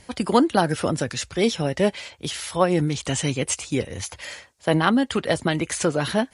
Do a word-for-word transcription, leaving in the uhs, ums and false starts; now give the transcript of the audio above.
Die Grundlage für unser Gespräch heute. Ich freue mich, dass er jetzt hier ist. Sein Name tut erstmal nichts zur Sache.